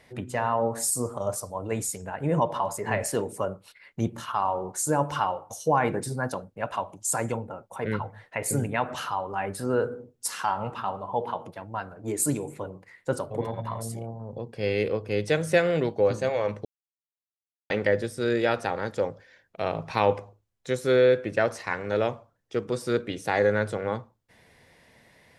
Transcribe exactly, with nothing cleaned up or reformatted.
比较适合什么类型的？因为我跑鞋它也是有分，你跑是要跑快的，就是那种你要跑比赛用的快跑，嗯、还是你要跑来就是长跑，然后跑比较慢的，也是有分这种不同的跑鞋。哦、OK OK， 这样像如果像我们普、嗯、应该就是要找那种呃跑就是比较长的咯，就不是比赛的那种咯。